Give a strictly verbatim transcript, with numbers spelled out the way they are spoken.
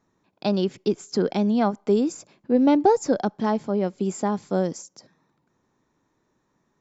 And if it's to any of these, remember to apply for your visa first.